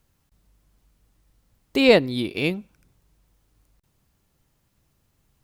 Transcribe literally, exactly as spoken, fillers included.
电影